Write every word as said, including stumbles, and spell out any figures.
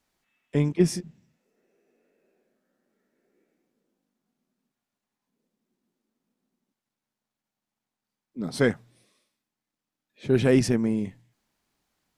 ¿En qué, si- No sé, yo ya hice mi...